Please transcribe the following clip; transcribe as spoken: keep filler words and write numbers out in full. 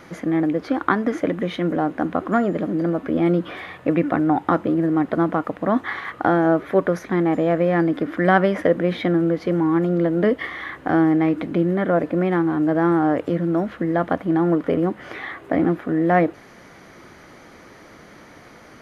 நடந்துச்சு. அந்த celebration vlog தான் பார்க்கணும். இதில் வந்து நம்ம பிரியாணி எப்படி பண்ணோம் அப்படிங்கிறது மட்டும் தான் பார்க்க போகிறோம். ஃபோட்டோஸ்லாம் நிறையாவே அன்றைக்கி ஃபுல்லாகவே செலிப்ரேஷன் இருந்துச்சு. மார்னிங்லேருந்து நைட்டு டின்னர் வரைக்குமே நாங்கள் அங்கே தான் இருந்தோம். ஃபுல்லாக பார்த்திங்கன்னா உங்களுக்கு தெரியும், பார்த்திங்கன்னா ஃபுல்லாக